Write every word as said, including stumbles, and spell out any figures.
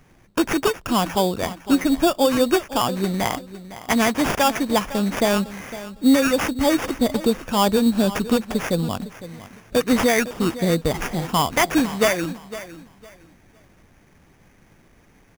It's a gift card holder. You can put all your gift cards in there. And I just started laughing, saying, no, you're supposed to put a gift card in here to give to someone. It was very cute though, bless her heart. That is very...